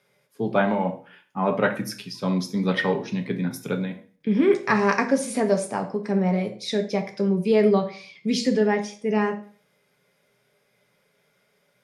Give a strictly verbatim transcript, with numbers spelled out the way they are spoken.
full-timeovo, ale prakticky som s tým začal už niekedy na strednej. Uh-huh. A ako si sa dostal ku kamere? Čo ťa k tomu viedlo vyštudovať teda